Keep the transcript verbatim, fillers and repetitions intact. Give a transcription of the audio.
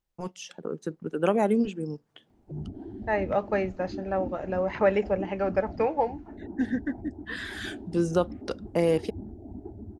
بيموتش هت بت بتضربي عليه ومش بيموت. طيب آه كويس، ده عشان لو لو احوليت والّا حاجة وضربتهم. بالضبط. آآ في